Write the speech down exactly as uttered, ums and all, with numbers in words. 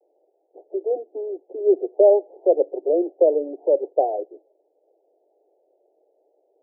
De studenten kiezen zelf voor de probleemstelling voor de stage.